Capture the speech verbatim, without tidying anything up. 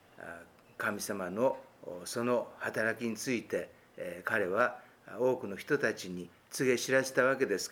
神様のその働きについて彼は多くの人たちに告げ知らせたわけです。